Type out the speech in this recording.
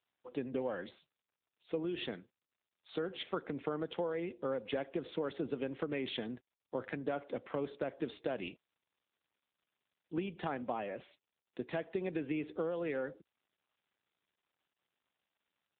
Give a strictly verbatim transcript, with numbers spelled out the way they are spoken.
indoors. Solution: search for confirmatory or objective sources of information or conduct a prospective study. Lead time bias: detecting a disease earlier